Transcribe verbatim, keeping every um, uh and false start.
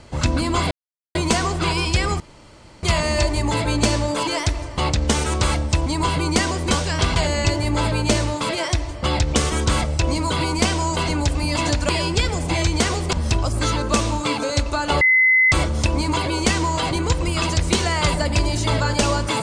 Nie mów mi, nie mów mi, nie mów nie, nie mów mi, nie mów nie. Nie mów mi, nie mów nie, nie mów mi, nie mów nie. Nie mów mi, nie mów, nie mów mi jeszcze trochę. Nie mów mi, nie mów, otwórzmy pokój wypalony. Nie mów mi, nie mów, nie mów mi jeszcze chwilę, zamienię się w anioła.